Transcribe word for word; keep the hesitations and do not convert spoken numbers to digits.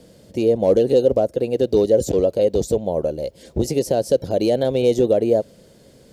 है। मॉडल की अगर बात करेंगे तो दो हज़ार सोलह का ये दोस्तों मॉडल है। उसी के साथ साथ हरियाणा में ये जो गाड़ी आप